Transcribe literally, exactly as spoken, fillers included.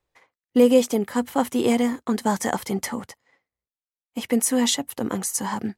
lege ich den Kopf auf die Erde und warte auf den Tod. Ich bin zu erschöpft, um Angst zu haben.